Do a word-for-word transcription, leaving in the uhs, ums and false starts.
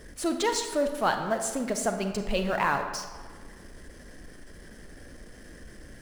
So just for fun, let's think of something to pay her out.